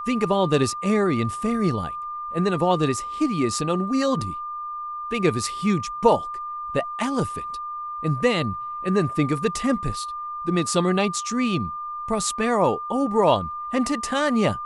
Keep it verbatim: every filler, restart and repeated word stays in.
Think of all that is airy and fairy-like, and then of all that is hideous and unwieldy. Think of his huge bulk, the elephant, and then, and then think of the Tempest, the Midsummer Night's Dream, Prospero, Oberon, and Titania,